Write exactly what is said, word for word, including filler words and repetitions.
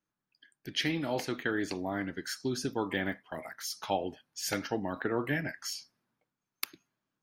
The chain also carries a line of exclusive organic products called Central Market Organics.